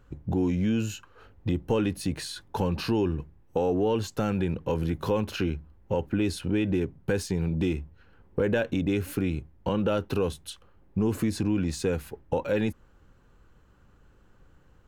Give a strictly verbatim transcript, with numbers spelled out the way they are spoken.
go use the politics, control or world standing of the country or place where the person dey, whether e dey free, under trust, no fit rule itself or any